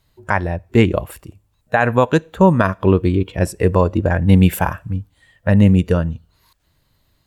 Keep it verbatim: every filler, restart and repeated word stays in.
غلبه یافتی. در واقع تو مغلوب یک از عبادی و نمیفهمی و نمیدانی.